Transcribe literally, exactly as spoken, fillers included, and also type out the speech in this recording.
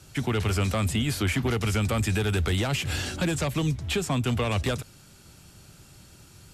și cu reprezentanții I S U și cu reprezentanții D R de pe Iași. Haideți să aflăm ce s-a întâmplat la piața